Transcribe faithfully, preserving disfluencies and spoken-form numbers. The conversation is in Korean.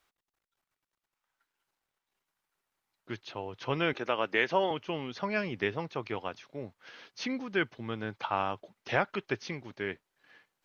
그쵸. 저는 게다가 내성, 좀 성향이 내성적이어가지고, 친구들 보면은 다 고- 대학교 때 친구들,